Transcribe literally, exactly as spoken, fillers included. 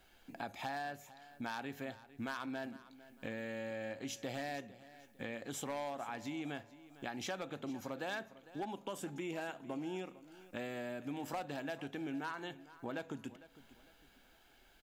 أبحاث، معرفة، معمل، اه اجتهاد، اه إصرار، عزيمة، يعني شبكة المفردات ومتصل بها ضمير اه بمفردها لا تتم المعنى ولكن تتم